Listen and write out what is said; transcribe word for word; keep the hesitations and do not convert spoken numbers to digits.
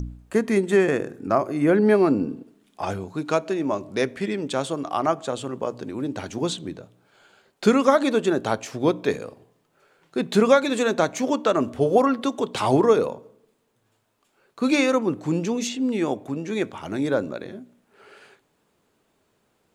그때 이제 열 명은 아유, 거기 갔더니 막 네피림 자손, 아낙 자손을 봤더니 우린 다 죽었습니다. 들어가기도 전에 다 죽었대요. 그 들어가기도 전에 다 죽었다는 보고를 듣고 다 울어요. 그게 여러분 군중 심리요, 군중의 반응이란 말이에요.